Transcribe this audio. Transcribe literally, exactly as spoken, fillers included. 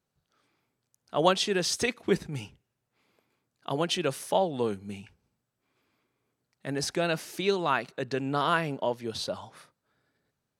I want you to stick with me. I want you to follow me. And it's going to feel like a denying of yourself.